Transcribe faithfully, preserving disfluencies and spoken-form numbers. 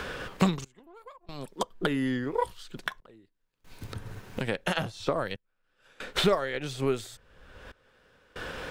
Okay, sorry. Sorry, I just was